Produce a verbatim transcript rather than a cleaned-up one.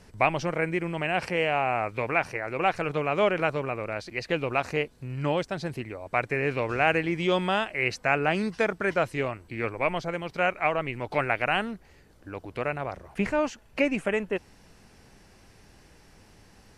Vamos a rendir un homenaje a doblaje, al doblaje, a los dobladores, las dobladoras. Y es que el doblaje no es tan sencillo. Aparte de doblar el idioma, está la interpretación. Y os lo vamos a demostrar ahora mismo con la gran locutora Navarro. Fijaos qué diferente